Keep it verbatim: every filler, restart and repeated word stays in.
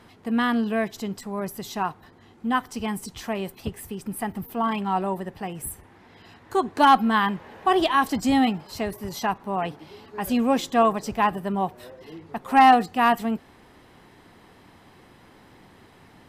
The man lurched in towards the shop, knocked against a tray of pig's feet and sent them flying all over the place. "Good God, man, what are you after doing?" shouted the shop boy as he rushed over to gather them up. A crowd gathering